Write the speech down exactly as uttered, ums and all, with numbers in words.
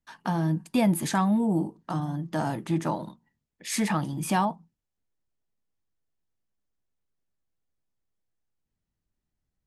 嗯、呃电子商务嗯、呃的这种市场营销。